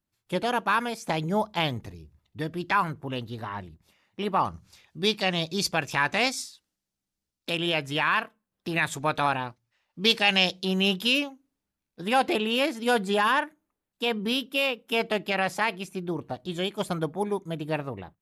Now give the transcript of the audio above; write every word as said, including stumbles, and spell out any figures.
Και τώρα πάμε στα new entry. Debutant που λένε και οι Γάλλοι. Λοιπόν, μπήκανε οι Σπαρτιάτες .gr. Τι να σου πω τώρα. Μπήκανε η Νίκη. Δύο τελείες, δύο gr. Και μπήκε και το κερασάκι στην τούρτα. Η Ζωή Κωνσταντοπούλου με την καρδούλα.